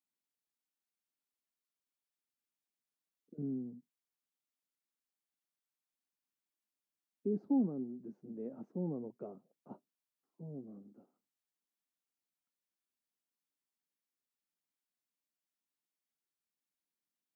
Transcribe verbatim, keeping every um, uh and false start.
うん。え、そうなんですね。あ、そうなのか。あ、そうなんだ。